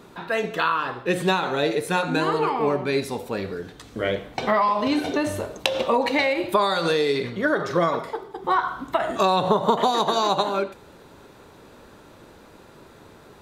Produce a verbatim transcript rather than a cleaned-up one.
Thank God. It's not, right? It's not melon no. or basil flavored. Right. Are all these this okay? Farley. You're a drunk. What? But. Oh.